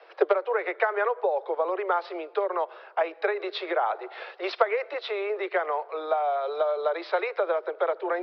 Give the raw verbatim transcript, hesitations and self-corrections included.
Temperature che cambiano poco, valori massimi intorno ai tredici gradi. Gli spaghetti ci indicano la, la, la risalita della temperatura